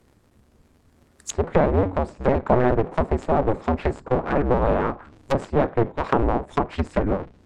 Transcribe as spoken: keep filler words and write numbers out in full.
Cipriani est considéré comme l'un des professeurs de Francesco Alborea, aussi appelé couramment Francisello.